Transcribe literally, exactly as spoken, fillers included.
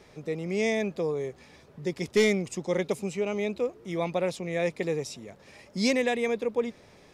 Mantenimiento, de, de que esté en su correcto funcionamiento y van para las unidades que les decía. Y en el área metropolitana